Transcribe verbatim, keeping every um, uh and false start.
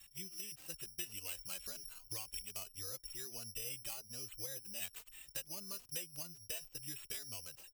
You lead such a busy life, my friend, romping about Europe, here one day, God knows where the next, that one must make one's best of your spare moments,